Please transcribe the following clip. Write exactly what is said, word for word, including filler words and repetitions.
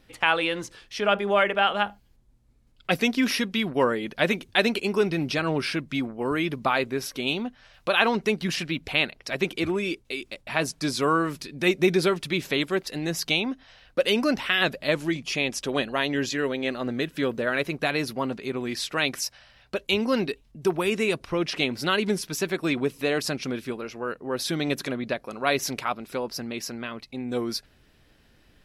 Italians. Should I be worried about that? I think you should be worried. I think I think England in general should be worried by this game, but I don't think you should be panicked. I think Italy has deserved they, they deserve to be favorites in this game, but England have every chance to win. Ryan, you're zeroing in on the midfield there, and I think that is one of Italy's strengths. But England, the way they approach games, not even specifically with their central midfielders, we're, we're assuming it's going to be Declan Rice and Calvin Phillips and Mason Mount in those